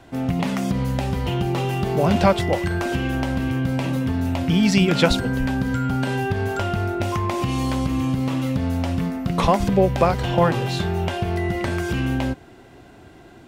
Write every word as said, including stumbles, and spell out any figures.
One touch lock. Easy adjustment. Comfortable back harness.